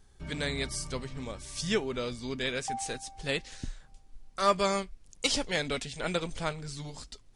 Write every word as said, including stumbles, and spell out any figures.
Ich bin dann jetzt, glaube ich, Nummer vier oder so, der das jetzt let's playt. Aber ich habe mir einen deutlich anderen Plan gesucht